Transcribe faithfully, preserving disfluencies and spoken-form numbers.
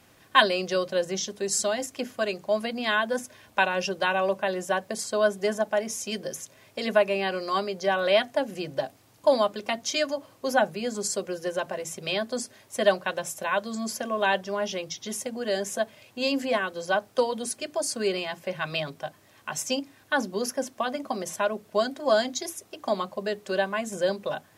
além de outras instituições que forem conveniadas para ajudar a localizar pessoas desaparecidas. Ele vai ganhar o nome de Alerta Vida. Com o aplicativo, os avisos sobre os desaparecimentos serão cadastrados no celular de um agente de segurança e enviados a todos que possuírem a ferramenta. Assim, as buscas podem começar o quanto antes e com uma cobertura mais ampla.